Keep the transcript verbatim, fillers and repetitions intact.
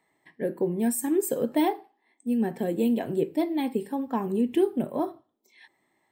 rồi cùng nhau sắm sửa Tết. Nhưng mà thời gian dọn dẹp Tết nay thì không còn như trước nữa.